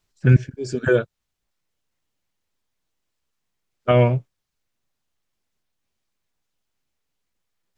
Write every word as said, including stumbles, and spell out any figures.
عشان الفلوس وكده. اه.